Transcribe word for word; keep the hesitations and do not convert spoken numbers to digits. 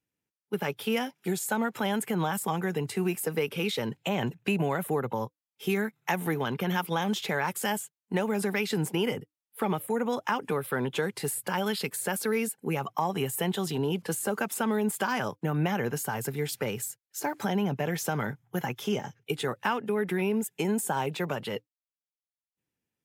With IKEA, your summer plans can last longer than two weeks of vacation and be more affordable. Here, everyone can have lounge chair access, no reservations needed. From affordable outdoor furniture to stylish accessories, we have all the essentials you need to soak up summer in style, no matter the size of your space. Start planning a better summer with IKEA. It's your outdoor dreams inside your budget.